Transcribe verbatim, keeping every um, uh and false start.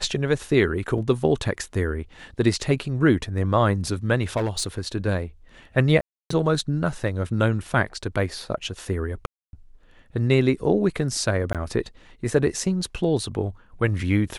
question of a theory called the vortex theory that is taking root in the minds of many philosophers today, and yet there is almost nothing of known facts to base such a theory upon. And nearly all we can say about it is that it seems plausible when viewed through